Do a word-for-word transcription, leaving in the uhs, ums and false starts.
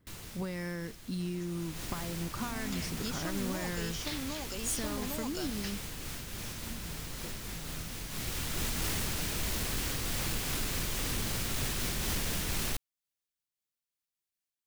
where you buy a new car and you see the car everywhere. So for me,